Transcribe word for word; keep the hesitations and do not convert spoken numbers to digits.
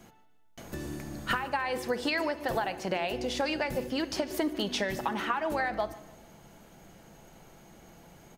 Hi guys, we're here with Fitletic today to show you guys a few tips and features on how to wear a belt